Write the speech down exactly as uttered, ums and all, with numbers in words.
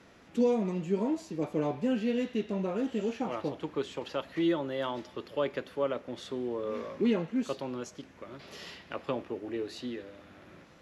Toi, en endurance, il va falloir bien gérer tes temps d'arrêt, tes recharges. Voilà, surtout que sur le circuit, on est entre trois et quatre fois la conso euh, oui, en plus. Quand on en astique, quoi. Après, on peut rouler aussi... Euh,